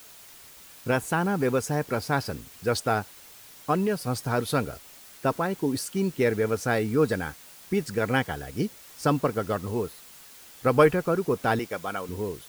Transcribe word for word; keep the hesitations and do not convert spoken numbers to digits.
र साना व्यवसाय प्रशासन जस्ता अन्य संस्थाहरूसँग तपाईको स्किन केयर व्यवसाय योजना पिच गर्नका लागि सम्पर्क गर्नुहोस् र बैठकहरूको तालिका बनाउनुहोस्।